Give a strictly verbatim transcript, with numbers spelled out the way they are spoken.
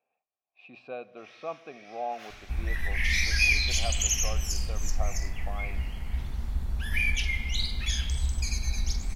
She said there's something wrong with the vehicle because we've been having to charge this every time we find